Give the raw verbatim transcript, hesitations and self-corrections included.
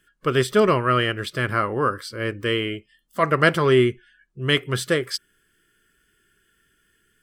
but they still don't really understand how it works, and they fundamentally make mistakes.